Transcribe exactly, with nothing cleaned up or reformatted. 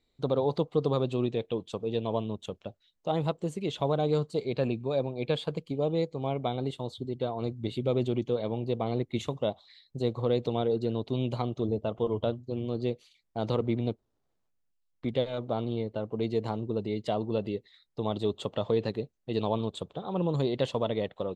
হতে পারে ওতপ্রোতভাবে জড়িত একটা উৎসব, এই যে নবান্ন উৎসবটা। তো আমি ভাবতেছি কি সবার আগে হচ্ছে এটা লিখবো, এবং এটার সাথে কিভাবে তোমার বাঙালি সংস্কৃতিটা অনেক বেশি ভাবে জড়িত, এবং যে বাঙালি কৃষকরা যে ঘরে তোমার এই যে নতুন ধান তুলে তারপর ওটার জন্য যে আহ, ধরো বিভিন্ন পিঠা বানিয়ে তারপরে এই যে ধানগুলা দিয়ে এই চালগুলা দিয়ে তোমার যে উৎসবটা হয়ে থাকে, এই যে নবান্ন উৎসবটা, আমার মনে হয় এটা সবার আগে অ্যাড করা